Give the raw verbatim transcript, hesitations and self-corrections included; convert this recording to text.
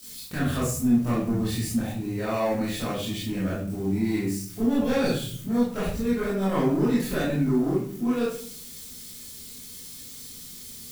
كان خاصني نطالبو باش يسمح ليا وما يشارجيش ليا مع البوليس وما بغاش. ما وضحت لي بان راه هو اللي دفعني الاول ولا